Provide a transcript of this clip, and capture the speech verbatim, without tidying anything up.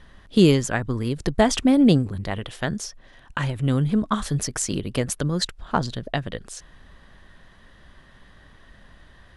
He is, I believe, the best man in England at a defence. I have known him often succeed against the most positive evidence.